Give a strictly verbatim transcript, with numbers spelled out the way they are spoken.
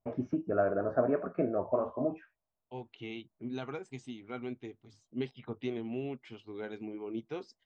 X sitio, la verdad no sabría porque no conozco mucho. Ok, la verdad es que sí, realmente, pues México tiene muchos lugares muy bonitos.